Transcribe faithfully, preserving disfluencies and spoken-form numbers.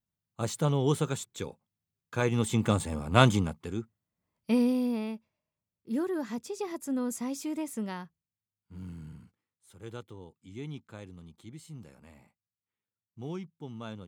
明日の大阪出張、帰りの新幹線は何時になってる？えー、夜はちじ発の最終ですが。うーん、それだと家に帰るのに厳しいんだよね。もう一本前の